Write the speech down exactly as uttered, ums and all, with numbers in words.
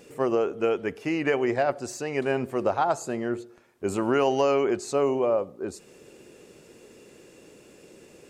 For the, the, the key that we have to sing it in for the high singers is a real low. It's so, uh, it's